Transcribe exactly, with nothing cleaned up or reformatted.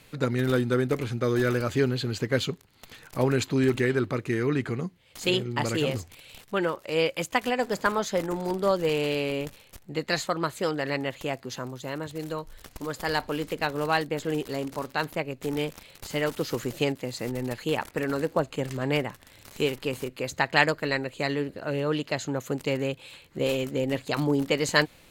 También el Ayuntamiento ha presentado ya alegaciones, en este caso, a un estudio que hay del parque eólico, ¿no? Sí, así es. Bueno, eh, está claro que estamos en un mundo de, de transformación de la energía que usamos. Y además, viendo cómo está la política global, ves la importancia que tiene ser autosuficientes en energía, pero no de cualquier manera. Es decir, que, es decir, que está claro que la energía eólica es una fuente de, de, de energía muy interesante,